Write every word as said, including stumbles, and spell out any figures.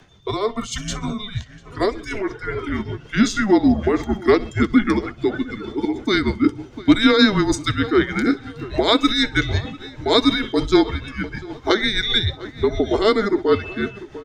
ಅದಾದ್ಮೇಲೆ ಶಿಕ್ಷಣದಲ್ಲಿ ಕ್ರಾಂತಿ ಮಾಡ್ತೀವಿ ಅಂತ ಹೇಳಿದ್ರು. ಕೇಜ್ರಿವಾಲ್ ಅವರು ಮಾಡಿರುವ ಕ್ರಾಂತಿಯನ್ನ ಹೇಳೋದಕ್ಕೆ ನಾವು ಬಂದಿರೋದು. ಅದರ ಅರ್ಥ ಏನಂದ್ರೆ ಪರ್ಯಾಯ ವ್ಯವಸ್ಥೆ ಬೇಕಾಗಿದೆ, ಮಾದರಿ ಡೆಲ್ಲಿ, ಮಾದರಿ ಪಂಜಾಬ್ ರೀತಿಯಲ್ಲಿ. ಹಾಗೆ ಇಲ್ಲಿ ನಮ್ಮ ಮಹಾನಗರ ಪಾಲಿಕೆ